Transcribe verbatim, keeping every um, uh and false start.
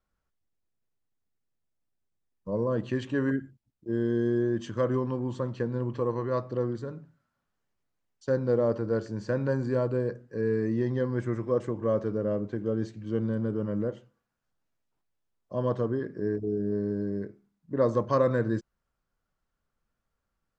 Vallahi keşke bir e, çıkar yolunu bulsan kendini bu tarafa bir attırabilsen. Sen de rahat edersin. Senden ziyade e, yengem ve çocuklar çok rahat eder abi. Tekrar eski düzenlerine dönerler. Ama tabii e, biraz da para neredeyse.